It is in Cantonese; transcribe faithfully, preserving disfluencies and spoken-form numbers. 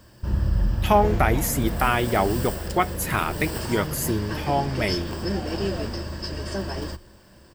湯底是帶有肉骨茶的藥膳湯味